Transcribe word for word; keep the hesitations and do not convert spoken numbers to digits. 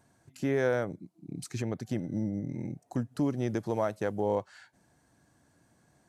Які, скажімо, такі культурні дипломатії або